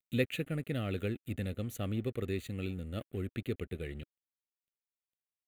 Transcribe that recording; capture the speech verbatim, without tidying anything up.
ലക്ഷക്കണക്കിന് ആളുകൾ ഇതിനകം സമീപ പ്രദേശങ്ങളിൽ നിന്ന് ഒഴിപ്പിക്കപ്പെട്ടു കഴിഞ്ഞു.